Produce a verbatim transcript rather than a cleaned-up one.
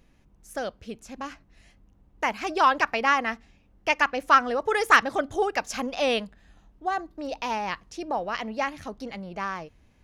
เสิร์ฟผิดใช่ปะแต่ถ้าย้อนกลับไปได้นะแกกลับไปฟังเลยว่าผู้โดยสารเป็นคนพูดกับฉันเองว่ามีแอร์ที่บอกว่าอนุญาตให้เขากินอันนี้ได้